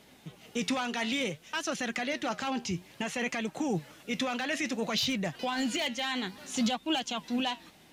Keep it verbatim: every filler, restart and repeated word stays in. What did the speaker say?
ituangalie hasa serikali yetu ya county na serikali kuu ituangalie, sisi tuko kwa shida. Kuanzia jana sijakula chakula.